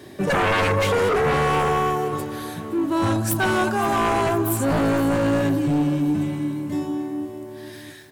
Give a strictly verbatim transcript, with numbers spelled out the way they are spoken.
wachs der ganze